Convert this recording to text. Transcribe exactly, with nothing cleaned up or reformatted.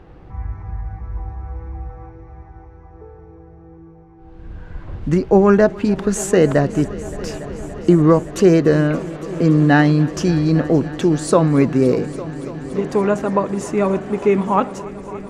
The older people said that it erupted uh, in nineteen oh two, somewhere there. They told us about this, how it became hot.